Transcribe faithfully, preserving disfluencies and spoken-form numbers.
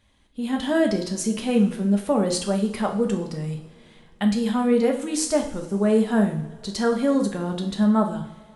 He had heard it as he came from the forest where he cut wood all day, and he hurried every step of the way home to tell Hildegard and her mother